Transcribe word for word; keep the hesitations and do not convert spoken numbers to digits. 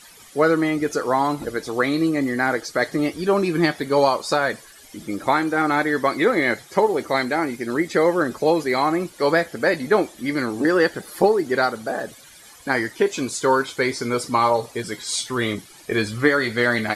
weatherman gets it wrong. If it's raining and you're not expecting it, you don't even have to go outside. You can climb down out of your bunk. You don't even have to totally climb down. You can reach over and close the awning, go back to bed. You don't even really have to fully get out of bed. Now, your kitchen storage space in this model is extreme. It is very, very nice.